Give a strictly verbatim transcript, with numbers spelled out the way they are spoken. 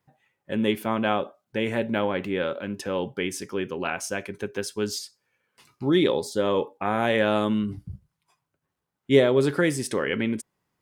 And they found out they had no idea until basically the last second that this was real. So I, um, yeah, it was a crazy story. I mean, it's